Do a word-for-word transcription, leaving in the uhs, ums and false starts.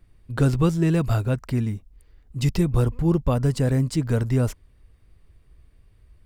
गजबजलेल्या भागात केली जिथे भरपूर पादचाऱ्यांची गर्दी असते.